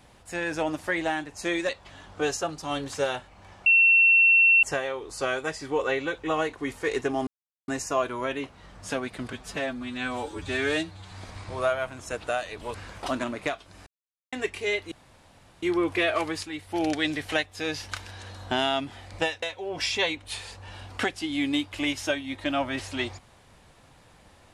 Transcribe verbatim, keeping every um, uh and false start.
On the Freelander too, they, but sometimes uh, tail. So this is what they look like. We fitted them on this side already, so we can pretend we know what we're doing. Although having said that, it was I'm going to make up. In the kit, you will get obviously four wind deflectors. Um, they're, they're all shaped pretty uniquely, so you can obviously